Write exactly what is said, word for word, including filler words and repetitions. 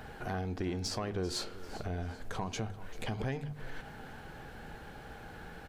and the Insiders uh, Karcher campaign.